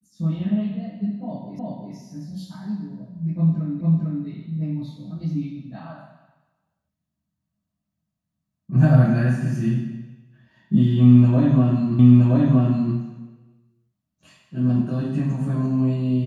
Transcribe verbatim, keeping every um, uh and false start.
Sonhei de de hobbies hobbies sociali o de control control de de emociones y humildad. La verdad es que sí. Y no, el man, y no, el man, el man todo el tiempo fue muy